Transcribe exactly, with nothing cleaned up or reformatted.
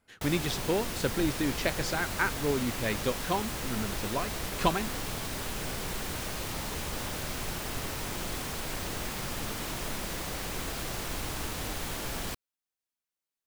We need your support, so please do check us out at royal U K dot com. Remember to like, comment,